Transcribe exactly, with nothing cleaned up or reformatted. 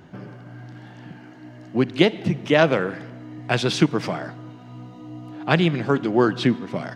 would get together as a super fire. I hadn't even heard the word super fire.